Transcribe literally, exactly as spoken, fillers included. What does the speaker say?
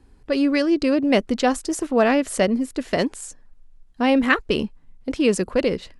But you really do admit the justice of what I have said in his defense? I am happy, and he is acquitted.